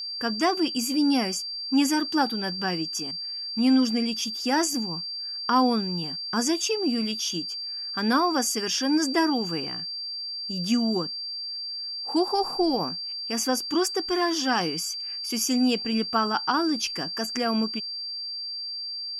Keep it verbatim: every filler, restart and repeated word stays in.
Когда вы, извиняюсь, мне зарплату надбавите? Мне нужно лечить язву? А он мне: а зачем ее лечить? Она у вас совершенно здоровая. Идиот! Хо-хо-хо! Я с вас просто поражаюсь. Все сильнее прилипала Аллочка к костлявому плечу.